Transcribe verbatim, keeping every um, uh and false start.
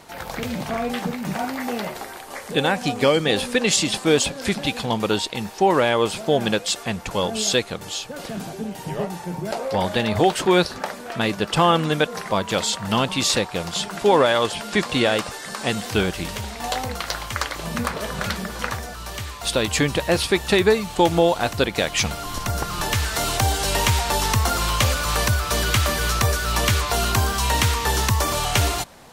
Inaki Gomez finished his first fifty kilometres in four hours, four minutes and twelve seconds, while Danny Hawksworth made the time limit by just ninety seconds, four hours, fifty-eight and thirty. Stay tuned to Asfik T V for more athletic action.